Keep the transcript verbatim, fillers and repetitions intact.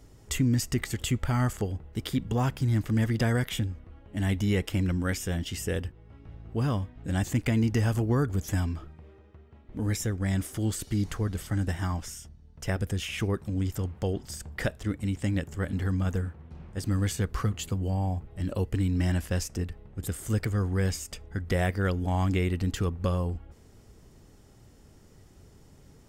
Two mystics are too powerful. They keep blocking him from every direction. An idea came to Marissa and she said, well, then I think I need to have a word with them. Marissa ran full speed toward the front of the house. Tabitha's short and lethal bolts cut through anything that threatened her mother. As Marissa approached the wall, an opening manifested. With the flick of her wrist, her dagger elongated into a bow.